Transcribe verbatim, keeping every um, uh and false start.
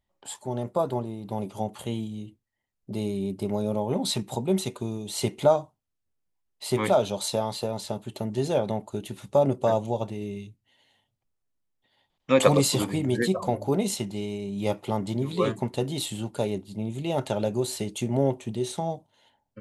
Ce qu'on n'aime pas dans les, dans les grands prix des, des Moyen-Orient, c'est le problème, c'est que c'est plat. C'est Oui, plat, genre c'est un, c'est un, c'est un putain de désert. Donc euh, tu peux pas ne pas ouais. avoir des... Ouais, t'as Tous les pas trop de circuits visibilité, mythiques t'as qu'on raison. connaît, c'est des... Il y a plein de dénivelés. Ouais. Comme tu as dit, Suzuka, il y a des dénivelés. Interlagos, c'est tu montes, tu descends.